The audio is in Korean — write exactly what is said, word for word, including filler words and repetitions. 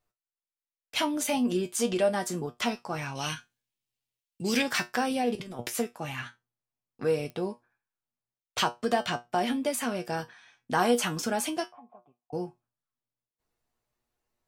평생 일찍 일어나진 못할 거야, 와. 물을 가까이 할 일은 없을 거야. 외에도 바쁘다 바빠 현대사회가 나의 장소라 생각한 적 있고